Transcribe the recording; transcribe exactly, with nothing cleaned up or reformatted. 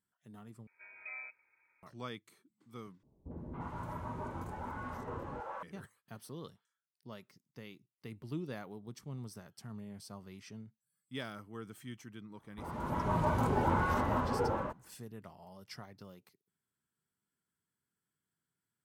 and not even like the yeah, absolutely. Like they they blew that. Well, which one was that? Terminator Salvation. Yeah, where the future didn't look anything. It just didn't fit at all. It tried to like